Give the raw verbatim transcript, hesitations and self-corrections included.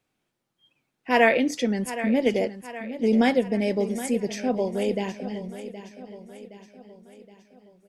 Had our instruments Had our permitted instruments it, permitted we it, might have been able to see the trouble way back when.